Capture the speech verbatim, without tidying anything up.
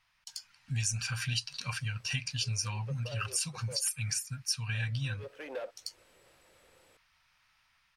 Wir sind verpflichtet, auf ihre täglichen Sorgen und ihre Zukunftsängste zu reagieren.